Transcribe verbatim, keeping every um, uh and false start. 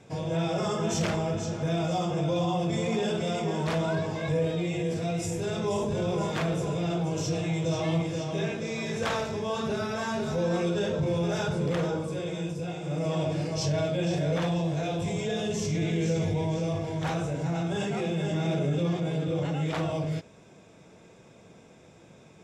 دلم شد دلم بابی غمها دلی خسته و پر از غم و شیدا دلی زخم و ترک خورده پر از روزه زهرا شب راحتی شیر خورا از همه مردم دنیا